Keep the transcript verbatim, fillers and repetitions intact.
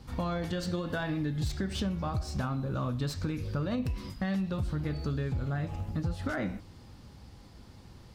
or just go down in the description box down below. Just click the link and don't forget to leave a like and subscribe.